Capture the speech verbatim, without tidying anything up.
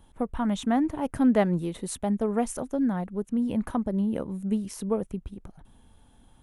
For punishment, I condemn you to spend the rest of the night with me in company of these worthy people."